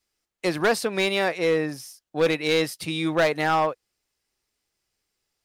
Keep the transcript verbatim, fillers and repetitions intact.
is WrestleMania is what it is to you right now.